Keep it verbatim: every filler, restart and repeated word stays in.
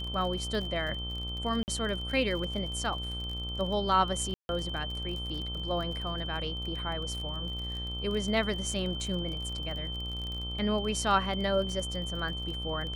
while we stood there, formed a sort of crater within itself. The whole lava sea rose about three feet, a blowing cone about eight feet high was formed. It was never the same two minutes together. And what we saw had no existence a month before, and